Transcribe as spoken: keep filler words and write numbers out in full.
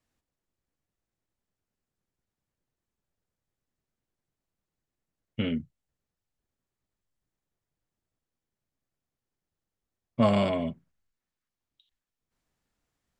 うん。ああ、